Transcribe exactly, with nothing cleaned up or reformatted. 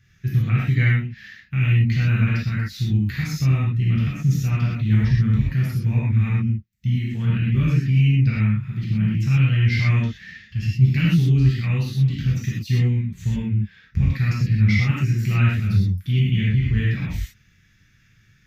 Ist noch live gegangen. Ein kleiner Beitrag zu Casper, dem Matratzen-Startup, die auch schon im Podcast beworben haben. Die wollen an die Börse gehen, da habe ich mal in die Zahlen reingeschaut. Das sieht nicht ganz so rosig aus und die Transkription vom Podcast mit Henna Schwarz ist jetzt live, also gehen ihr die Projekte auf.